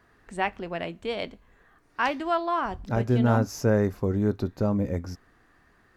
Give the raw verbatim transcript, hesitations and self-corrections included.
exactly what I did. I do a lot. I did not know, say for you to tell me exactly.